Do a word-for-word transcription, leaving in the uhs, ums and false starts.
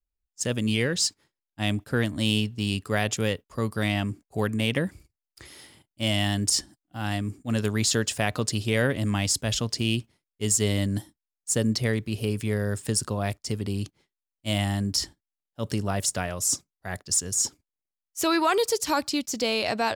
seven years. I am currently the graduate program coordinator, and I'm one of the research faculty here, and my specialty is in sedentary behavior, physical activity, and healthy lifestyles practices. So we wanted to talk to you today about